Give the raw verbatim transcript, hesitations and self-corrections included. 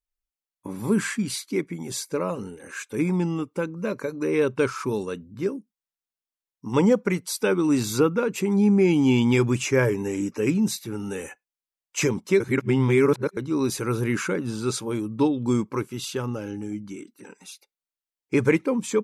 В высшей степени странно, что именно тогда, когда я отошел от дел, мне представилась задача не менее необычайная и таинственная, чем те, которые мне приходилось разрешать за свою долгую профессиональную деятельность. И притом все